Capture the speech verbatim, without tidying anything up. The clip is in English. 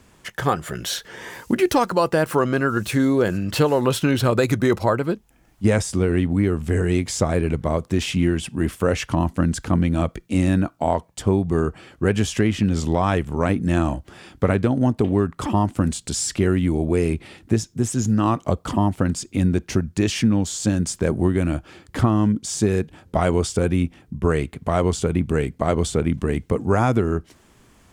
Conference. Would you talk about that for a minute or two and tell our listeners how they could be a part of it? Yes, Larry, we are very excited about this year's Refresh Conference coming up in October. Registration is live right now, but I don't want the word conference to scare you away. This this is not a conference in the traditional sense that we're going to come, sit, Bible study, break, Bible study, break, Bible study, break, but rather